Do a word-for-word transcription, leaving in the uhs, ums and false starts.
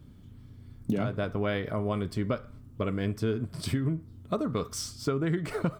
Yeah, uh, that the way I wanted to, but but I'm into doing other books. So there you go.